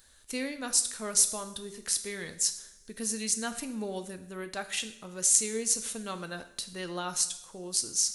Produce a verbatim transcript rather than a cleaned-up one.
Theory must correspond with experience, because it is nothing more than the reduction of a series of phenomena to their last causes.